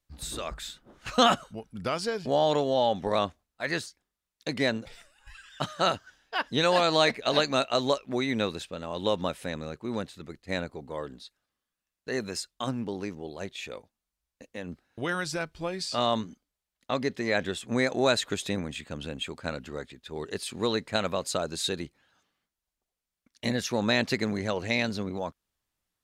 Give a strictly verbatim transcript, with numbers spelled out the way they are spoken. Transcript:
It sucks. Does it? Wall to wall, bro. I just, again, you know what I like? I like my, I love, well, you know this by now. I love my family. Like, we went to the Botanical Gardens. They have this unbelievable light show. And where is that place? Um, I'll get the address. We, we'll ask Christine when she comes in. She'll kind of direct you toward it. It's really kind of outside the city. And it's romantic, and we held hands, and we walked